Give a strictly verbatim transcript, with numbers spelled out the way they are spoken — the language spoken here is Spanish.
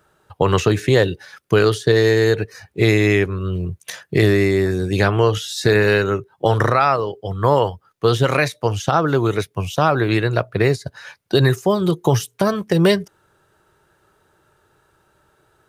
o no soy fiel. Puedo ser, eh, eh, digamos, ser honrado o no. Puedo ser responsable o irresponsable, vivir en la pereza. En el fondo, constantemente